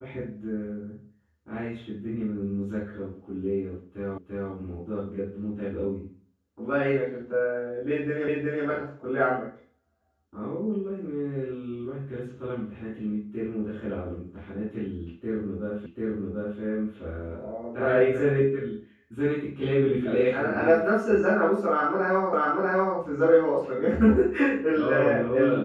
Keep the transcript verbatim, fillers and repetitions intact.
الواحد آه، عايش في الدنيا من المذاكرة والكلية وبتاع وبتاع الموضوع بجد متعب قوي. الله يعينك انت. ليه الدنيا ليه الدنيا بقى في الكلية عندك؟ اه والله م- الواحد كان لسه طالع من امتحانات الميد ترم وداخل على امتحانات الترم بقى في الترم بقى فاهم ف اه انت ربنا عارف يعينك. زنة ال... زنة الكلاب اللي في الآخر انا انا دي. في نفس الزنقه. بص انا عمال اهوى انا عمال اهوى في الزاويه هو اصلا ال اه اللي ال هو